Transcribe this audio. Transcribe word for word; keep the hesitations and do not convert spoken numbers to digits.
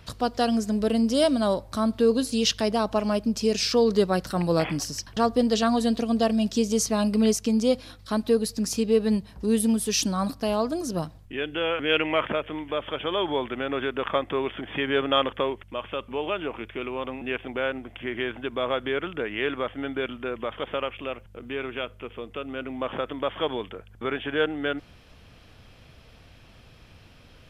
Сұхбаттарыңыздың бірінде мынау қантөгіс ешқайда апармайтын теріс жол деп айтқан болатынсыз. Жалпы енді Жаңаөзен тұрғындарымен кездесіп әңгімелескенде қантөгістің себебін өзіңіз үшін анықтай алдыңыз ба? Енді менің мақсатым басқашалау болды. Мен о жерде қантөгістің себебін анықтау мақсат болған жоқ. Өйткені оның несінің бәрін кезінде баға берілді, елбасымен берілді, басқа сарапшылар беріп жатты. Сондықтан менің мақсатым басқа болды. Біріншіден мен